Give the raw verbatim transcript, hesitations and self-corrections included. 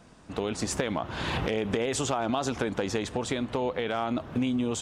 todo el sistema. Eh, de esos, además, el treinta y seis por ciento eran niños